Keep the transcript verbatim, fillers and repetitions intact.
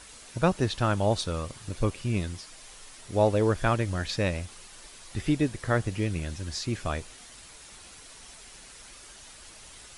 About this time also, the Phocians, while they were founding Marseille, defeated the Carthaginians in a sea fight.